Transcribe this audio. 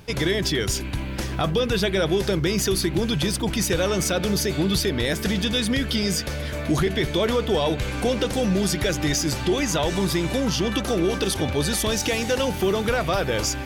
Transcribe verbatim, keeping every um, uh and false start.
Imigrantes. A banda já gravou também seu segundo disco, que será lançado no segundo semestre de dois mil e quinze. O repertório atual conta com músicas desses dois álbuns em conjunto com outras composições que ainda não foram gravadas.